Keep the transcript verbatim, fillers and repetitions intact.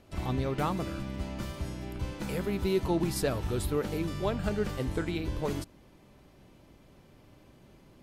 on the odometer. Every vehicle we sell goes through a one hundred thirty-eight point